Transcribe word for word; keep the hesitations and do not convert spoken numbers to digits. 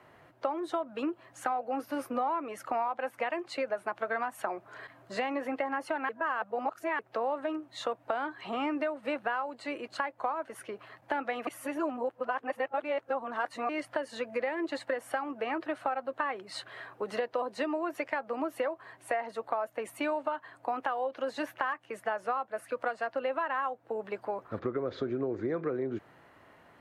Tom Jobim são alguns dos nomes com obras garantidas na programação. Gênios internacionais, Beethoven, Chopin, Handel, Vivaldi e Tchaikovsky também artistas de grande expressão dentro e fora do país. O diretor de música do museu, Sérgio Costa e Silva, conta outros destaques das obras que o projeto levará ao público. Na programação de novembro, além do